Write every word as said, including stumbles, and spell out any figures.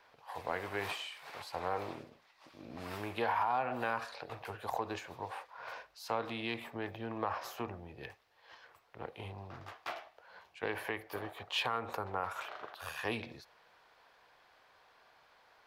خب اگه بهش مثلا میگه هر نخل اینطور که خودش میگفت سالی یک میلیون محصول میده، این جای فکر داره که چند تا نخل بود، خیلی